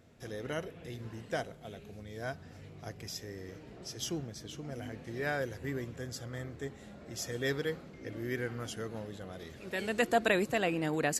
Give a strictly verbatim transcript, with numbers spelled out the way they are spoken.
Celebrar e invitar a la comunidad a que se, se sume, se sume a las actividades, las vive intensamente y celebre el vivir en una ciudad como Villa María. Intendente, está prevista la inauguración